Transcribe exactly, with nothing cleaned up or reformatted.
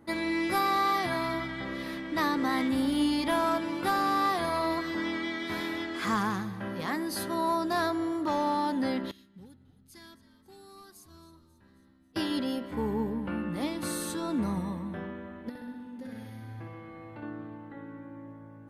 나만 이런가요? 하얀 손 한 번을 못 잡고서 이리 보낼 순 없는데